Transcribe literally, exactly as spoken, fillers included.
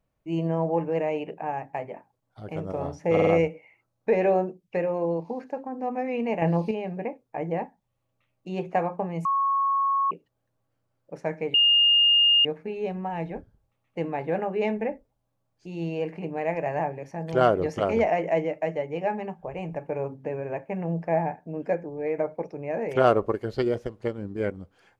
y no volver a ir a- allá. a Canadá, claro. Entonces, pero, pero justo cuando me vine era noviembre allá y estaba comenzando, o sea que yo, yo fui en mayo, de mayo a noviembre y el clima era agradable. O sea, no, Claro, yo sé que claro. allá, allá- allá llega a menos cuarenta, pero de verdad que nunca, nunca tuve la oportunidad de, Claro, porque eso ya es en pleno invierno.